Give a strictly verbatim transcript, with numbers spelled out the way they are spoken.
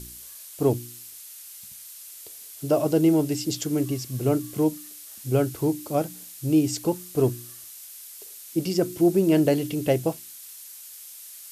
probe. The other name of this instrument is blunt probe, blunt hook or knee scope probe. It is a probing and dilating type of